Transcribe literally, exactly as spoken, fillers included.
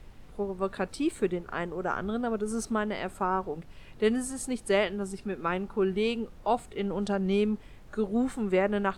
provokativ für den einen oder anderen, aber das ist meine Erfahrung. Denn es ist nicht selten, dass ich mit meinen Kollegen oft in Unternehmen gerufen werde nach